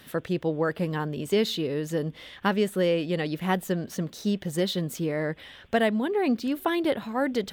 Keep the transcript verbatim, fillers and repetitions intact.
for people working on these issues. And obviously, you know, you've had some some key positions here. But I'm wondering, do you find it hard to